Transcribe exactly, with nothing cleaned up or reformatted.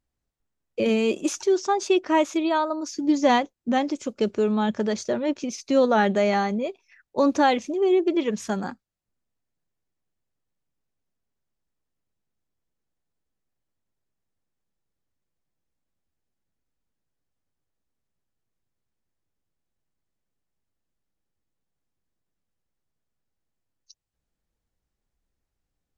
Ee, istiyorsan şey Kayseri yağlaması güzel. Ben de çok yapıyorum arkadaşlarım. Hep istiyorlar da yani. Onun tarifini verebilirim sana.